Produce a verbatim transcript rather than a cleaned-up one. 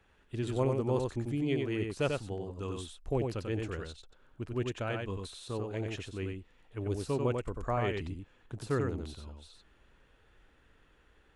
It is one of the most conveniently accessible of those points of interest with which guidebooks so anxiously and with so much propriety concern themselves.